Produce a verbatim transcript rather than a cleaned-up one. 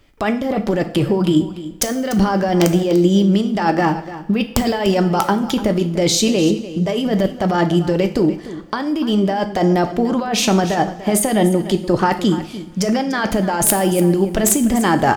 ಪಂಢರಪುರಕ್ಕೆ ಹೋಗಿ ಚಂದ್ರಭಾಗ ನದಿಯಲ್ಲಿ ಮಿಂದಾಗ ವಿಠ್ಠಲ ಎಂಬ ಅಂಕಿತವಿದ್ದ ಶಿಲೆ ದೈವದತ್ತವಾಗಿ ದೊರೆತು ಅಂದಿನಿಂದ ತನ್ನ ಪೂರ್ವಾಶ್ರಮದ ಹೆಸರನ್ನು ಕಿತ್ತು ಹಾಕಿ ಜಗನ್ನಾಥದಾಸ ಎಂದು ಪ್ರಸಿದ್ಧನಾದ.